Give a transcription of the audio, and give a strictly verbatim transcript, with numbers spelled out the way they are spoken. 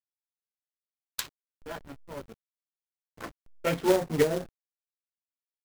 Thanks for watching, guys.